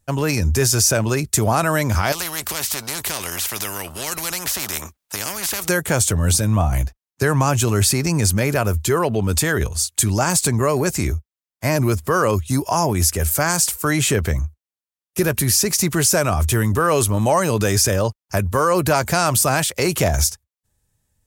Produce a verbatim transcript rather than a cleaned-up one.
and disassembly to honoring highly requested new colors for their award-winning seating, they always have their customers in mind. Their modular seating is made out of durable materials to last and grow with you. And with Burrow, you always get fast, free shipping. Get up to sixty percent off during Burrow's Memorial Day sale at burrow.com slash ACAST.